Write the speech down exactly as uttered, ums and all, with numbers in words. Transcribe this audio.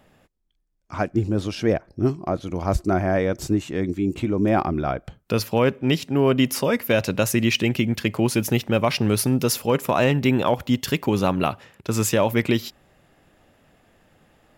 halt nicht mehr so schwer. Ne? Also du hast nachher jetzt nicht irgendwie ein Kilo mehr am Leib. Das freut nicht nur die Zeugwerte, dass sie die stinkigen Trikots jetzt nicht mehr waschen müssen, das freut vor allen Dingen auch die Trikotsammler. Das ist ja auch wirklich